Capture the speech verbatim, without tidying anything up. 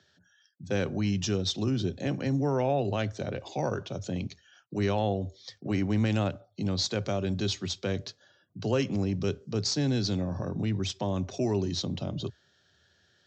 that we just lose it. And, and we're all like that at heart, I think. We all, we, we may not, you know, step out in disrespect blatantly, but, but sin is in our heart. We respond poorly sometimes.